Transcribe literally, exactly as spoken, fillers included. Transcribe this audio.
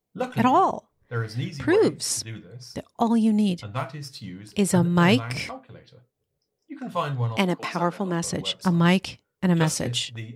Luckily, at all. There is an easy proves way to do this, that all you need and that is, to use is a mic you can find one on and a powerful message. A mic and a Just message.